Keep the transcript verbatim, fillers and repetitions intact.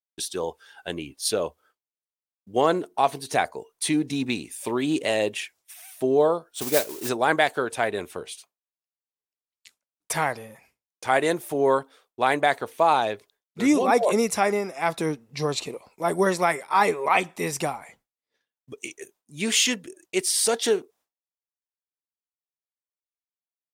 is still a need. So one offensive tackle, two D B, three edge, four. So we got, is it linebacker or tight end first? Tight end. Tight end four, linebacker five. There's Do you like more. any tight end after George Kittle? Like, where it's like, I like this guy. You should, it's such a,